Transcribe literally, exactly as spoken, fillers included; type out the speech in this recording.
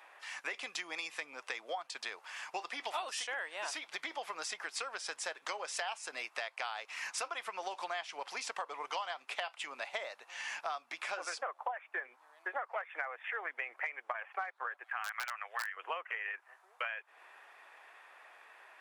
They can do anything that they want to do. Well, the people from, oh, the, Secret, sure, yeah. the, the people from the Secret Service had said, go assassinate that guy. Somebody from the local Nashua Police Department would have gone out and capped you in the head. Um, because well, there's no question. There's no question I was surely being painted by a sniper at the time. I don't know where he was located, but